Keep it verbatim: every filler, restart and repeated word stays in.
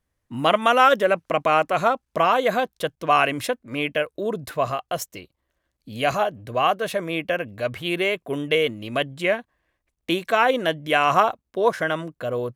मर्मलाजलप्रपातः प्रायः चत्वारिंशत् मीटर् ऊर्ध्वः अस्ति, यः द्वादश मीटर् गभीरे कुण्डे निमज्ज्य, टीकाय्नद्याः पोषणं करोति।